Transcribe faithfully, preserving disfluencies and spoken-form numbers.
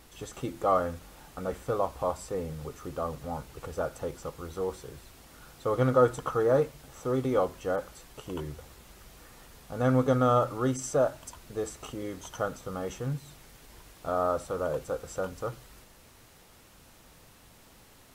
just keep going, and they fill up our scene, which we don't want because that takes up resources. So we're going to go to create, three D object, cube. And then we're going to reset this cube's transformations uh, so that it's at the center.